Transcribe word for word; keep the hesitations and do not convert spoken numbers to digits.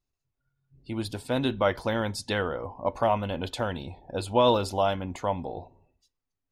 He was defended by Clarence Darrow, a prominent attorney, as well as Lyman Trumbull.